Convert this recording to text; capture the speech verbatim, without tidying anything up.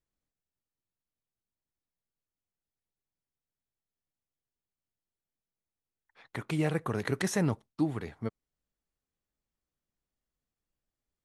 Creo que ya recordé, creo que es en octubre. Me-